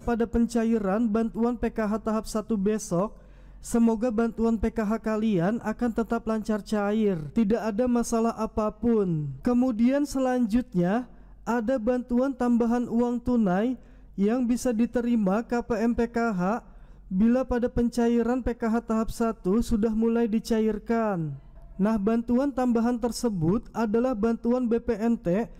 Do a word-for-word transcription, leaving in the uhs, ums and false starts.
pada pencairan bantuan P K H tahap satu besok. Semoga bantuan P K H kalian akan tetap lancar cair, tidak ada masalah apapun. Kemudian selanjutnya ada bantuan tambahan uang tunai yang bisa diterima K P M P K H bila pada pencairan P K H tahap satu sudah mulai dicairkan. Nah, bantuan tambahan tersebut adalah bantuan B P N T